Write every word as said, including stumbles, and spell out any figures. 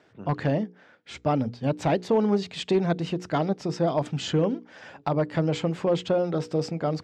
Mhm. Okay, spannend. Ja, Zeitzone, muss ich gestehen, hatte ich jetzt gar nicht so sehr auf dem Schirm, aber ich kann mir schon vorstellen, dass das ein ganz